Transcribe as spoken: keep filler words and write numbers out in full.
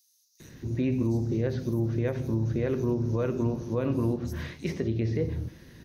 P group, S group, F group, L group, वर group, one group, इस तरीके से